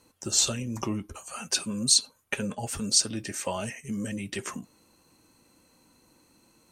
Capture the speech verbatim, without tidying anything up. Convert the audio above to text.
The same group of atoms can often solidify in many different ways.